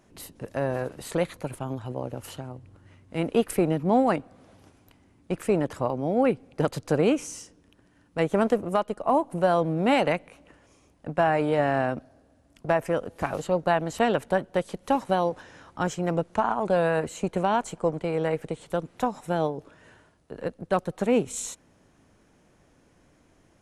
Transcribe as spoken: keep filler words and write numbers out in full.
uh, slechter van geworden of zo. En ik vind het mooi. Ik vind het gewoon mooi dat het er is. Weet je, want wat ik ook wel merk bij, uh, bij veel, trouwens ook bij mezelf, dat, dat je toch wel, als je in een bepaalde situatie komt in je leven, dat je dan toch wel, uh, dat het er is.